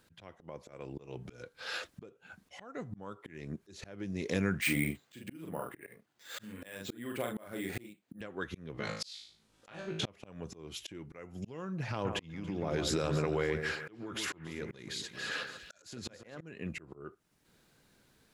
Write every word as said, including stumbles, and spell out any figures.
talk about that a little bit. But part of marketing is having the energy to do the marketing. And so you were talking about how you hate networking events. I have a tough time with those too, but I've learned how to utilize them in a way that works for me at least. Since I am an introvert,